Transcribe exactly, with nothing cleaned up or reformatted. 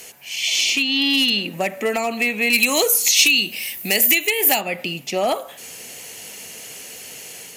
She. What pronoun we will use? She. Miss Divya is our teacher.